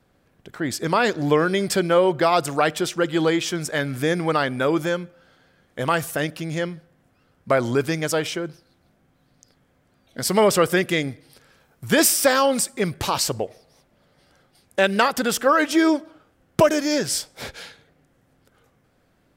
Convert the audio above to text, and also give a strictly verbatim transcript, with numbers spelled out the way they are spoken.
Decrease. Am I learning to know God's righteous regulations, and then when I know them, am I thanking him by living as I should? And some of us are thinking, this sounds impossible. And not to discourage you, but it is.